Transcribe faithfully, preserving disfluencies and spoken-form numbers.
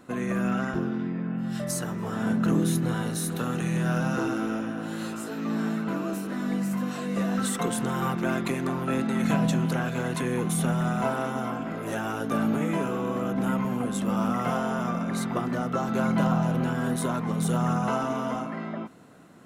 Самая грустная история. Я искусно опрокинул, ведь не хочу трахать ее сам. Я дам ее одному из вас. Банда благодарная за глаза.